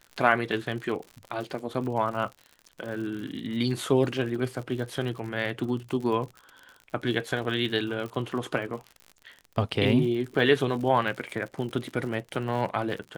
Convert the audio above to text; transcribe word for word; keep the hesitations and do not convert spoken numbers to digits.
tramite ad esempio, altra cosa buona, eh, l'insorgere di queste applicazioni come Too Good To Go, l'applicazione quella lì del contro lo spreco. Ok. E quelle sono buone perché appunto ti permettono, alle-